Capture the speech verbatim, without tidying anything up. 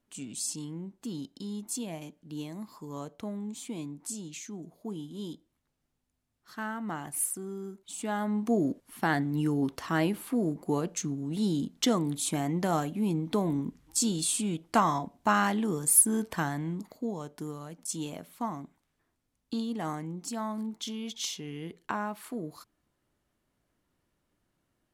举行第一届联合通讯技术会议。哈马斯宣布反犹太复国主义政权的运动继续到巴勒斯坦获得解放。伊朗将支持阿富汗。